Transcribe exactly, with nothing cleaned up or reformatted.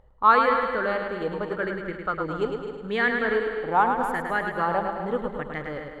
ஆயிரத்தி தொள்ளாயிரத்தி எண்பதுகளின் பிற்பகுதியில் மியான்மரில் இராணுவ சர்வாதிகாரம் நிறுவப்பட்டது.